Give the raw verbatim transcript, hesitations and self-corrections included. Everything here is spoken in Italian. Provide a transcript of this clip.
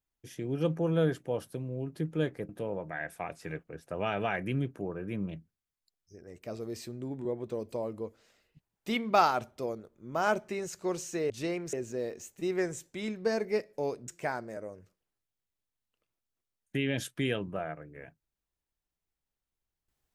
Si usa pure le risposte multiple, che to, vabbè, è facile questa. Vai, vai, dimmi pure, dimmi. Nel caso avessi un dubbio, proprio te lo tolgo. Tim Burton, Martin Scorsese, James, Steven Spielberg o Cameron? Steven Spielberg.